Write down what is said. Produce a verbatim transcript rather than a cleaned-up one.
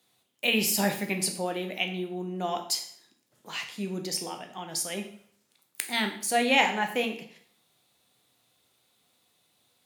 it is so freaking supportive, and you will not, like, you will just love it, honestly. Um. So, yeah, and I think